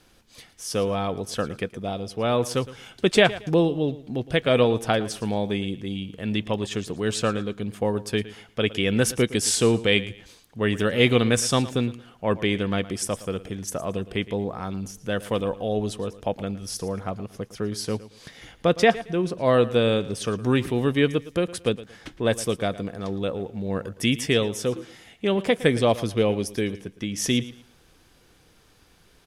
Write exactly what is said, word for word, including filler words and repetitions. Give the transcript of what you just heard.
So uh, we'll certainly get to that as well. So, but yeah, we'll we'll we'll pick out all the titles from all the, the indie publishers that we're certainly looking forward to. But again, this book is so big, we're either A, going to miss something, or B, there might be stuff that appeals to other people, and therefore they're always worth popping into the store and having a flick through. So, but yeah, those are the, the sort of brief overview of the books, but let's look at them in a little more detail. So, you know, we'll kick things off as we always do with the D C